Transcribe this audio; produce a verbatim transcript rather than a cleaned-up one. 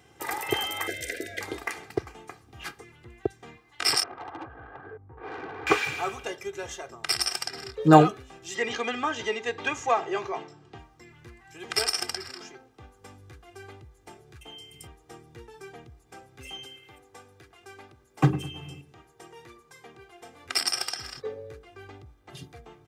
Avoue que t'as que de la chatte. Hein. Non. J'ai gagné combien de mains? J'ai gagné peut-être deux fois et encore. Je vais plus je peux toucher.